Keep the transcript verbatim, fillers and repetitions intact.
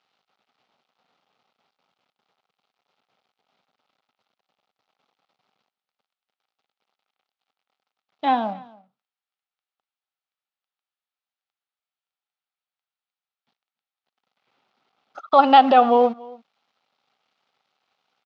เออ Conan the Move